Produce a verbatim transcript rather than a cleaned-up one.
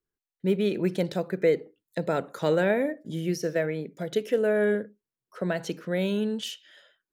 Maybe we can talk a bit about color. You use a very particular chromatic range.